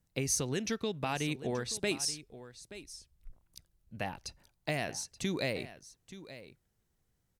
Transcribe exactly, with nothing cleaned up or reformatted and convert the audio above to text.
A cylindrical body, cylindrical or, space. body or space. That. As. That. To a. As. To a.